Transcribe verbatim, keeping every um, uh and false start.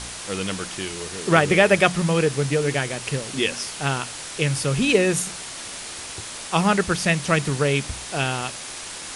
or the number two. Or right, the guy that got promoted when the other guy got killed. Yes. Uh, and so he is one hundred percent trying to rape uh,